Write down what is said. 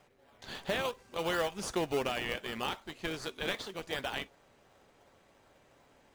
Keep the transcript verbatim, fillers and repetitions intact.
How aware of the scoreboard are you out there, Mark? Because it, it actually got down to eight